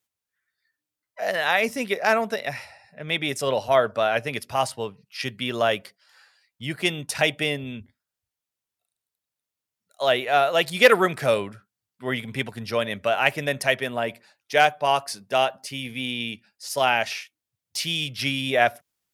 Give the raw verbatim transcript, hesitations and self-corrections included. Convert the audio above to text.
And I think it- I don't think, and maybe it's a little hard, but I think it's possible. It should be like you can type in like uh, like you get a room code where you can people can join in, but I can then type in like jackbox dot t v slash T G F